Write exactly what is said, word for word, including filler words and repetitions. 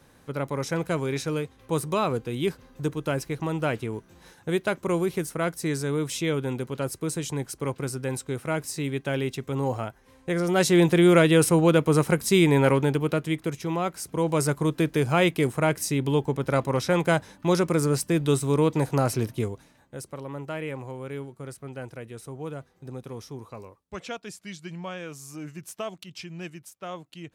Петра Порошенка вирішили позбавити їх депутатських мандатів. Відтак про вихід з фракції заявив ще один депутат-списочник з пропрезидентської фракції Віталій Чепинога. Як зазначив в інтерв'ю Радіо Свобода позафракційний народний депутат Віктор Чумак, спроба закрутити гайки в фракції блоку Петра Порошенка може призвести до зворотних наслідків. З парламентарієм говорив кореспондент Радіо Свобода Дмитро Шурхало. Початись тиждень має з відставки чи не відставки